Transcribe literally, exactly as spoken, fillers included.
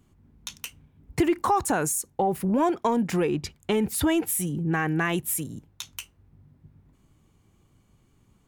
Three quarters of one hundred and twenty na ninety.